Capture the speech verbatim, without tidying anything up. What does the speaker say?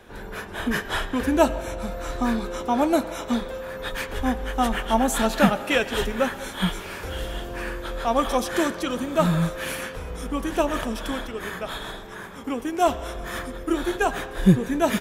রতিনদা, আমার না আমার শ্বাসটা আটকে আছে রতিনদা, আমার কষ্ট হচ্ছে রতিনদা, রতিনদা আমার কষ্ট হচ্ছে রতিনদা, রতিনদা রতিনদা রতিনদা